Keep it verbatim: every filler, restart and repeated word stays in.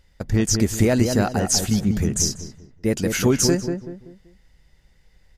Pilz gefährlicher als Fliegenpilz. Detlef Schulze,